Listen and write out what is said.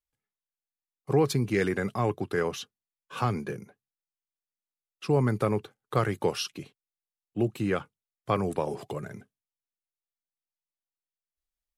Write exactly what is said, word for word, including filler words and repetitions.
Ruotsinkielinen alkuteos Handen. Suomentanut Kari Koski. Lukija Panu Vauhkonen.